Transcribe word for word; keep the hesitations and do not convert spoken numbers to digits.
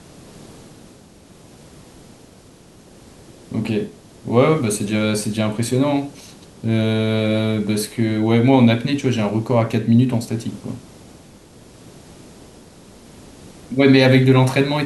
Ok. Ouais, ouais, bah c'est déjà, c'est déjà impressionnant, hein. Euh, parce que ouais, moi en apnée, tu vois, j'ai un record à quatre minutes en statique, quoi. Ouais, mais avec de l'entraînement